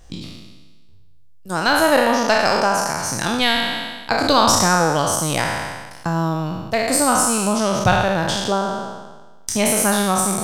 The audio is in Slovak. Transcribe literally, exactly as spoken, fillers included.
No a na záver možno taká otázka asi na mňa. Ako to mám s kávou vlastne ja? Um, tak ako som vlastne možno už párkrát načetla, ja sa snažím vlastne